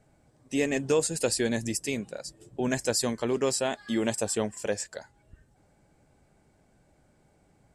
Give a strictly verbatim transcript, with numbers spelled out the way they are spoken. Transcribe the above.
Tiene dos estaciones distintas, una estación calurosa y una estación fresca.